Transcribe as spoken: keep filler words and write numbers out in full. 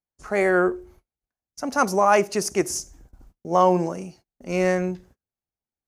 prayer, sometimes life just gets lonely. And